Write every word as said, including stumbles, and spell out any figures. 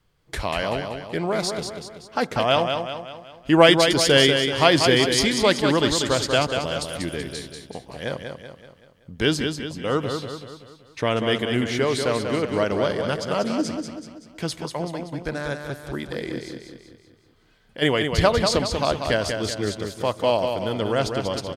Kyle in Reston. Hi, Kyle. He writes to say, hi, Zabe. Seems like you're really stressed out the last few days. Well, I am. Busy, nervous, trying to make a new show sound good right away, and that's not easy because we're only we've been at it for three days. Anyway, telling some podcast listeners to fuck off, and then the rest of us to